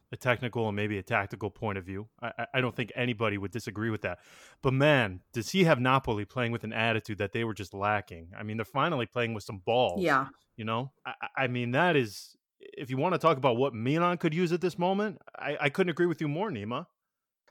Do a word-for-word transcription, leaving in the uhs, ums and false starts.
a technical and maybe a tactical point of view. I, I don't think anybody would disagree with that. But man, does he have Napoli playing with an attitude that they were just lacking? I mean, they're finally playing with some balls. Yeah. You know, I, I mean, that is, if you want to talk about what Milan could use at this moment, I, I couldn't agree with you more, Nima.